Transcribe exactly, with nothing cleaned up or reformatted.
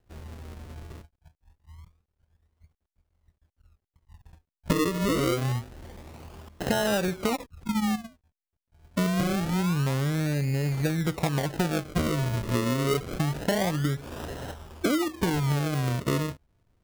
Cara, então... Humanos ainda começam a fazer, assim, sabe? O terreno, ele